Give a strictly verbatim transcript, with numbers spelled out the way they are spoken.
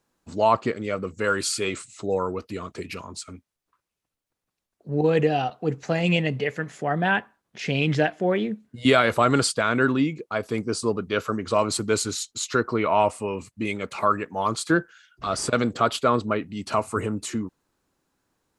Lockett, and you have the very safe floor with Deontay Johnson. Would uh, would playing in a different format change that for you? Yeah, if I'm in a standard league, I think this is a little bit different because obviously this is strictly off of being a target monster. Uh, seven touchdowns might be tough for him to